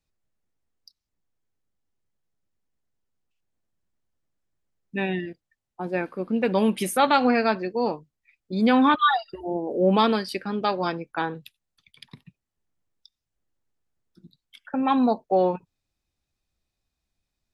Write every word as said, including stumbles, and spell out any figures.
네, 맞아요. 그, 근데 너무 비싸다고 해가지고, 인형 하나에 뭐 오만 원씩 한다고 하니까, 큰맘 먹고